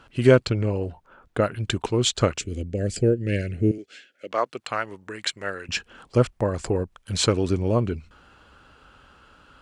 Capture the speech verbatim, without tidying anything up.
He got to know, got into close touch with a Barthorpe man who, about the time of Brake's marriage, left Barthorpe and settled in London.